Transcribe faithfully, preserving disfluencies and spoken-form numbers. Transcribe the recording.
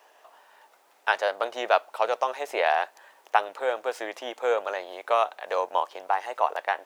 อาจจะบางทีแบบเขาจะต้องให้เสียตังค์เพิ่มเพื่อซื้อที่เพิ่มอะไรอย่างนี้ก็เดี๋ยวหมอเขียนใบให้ก่อนละกัน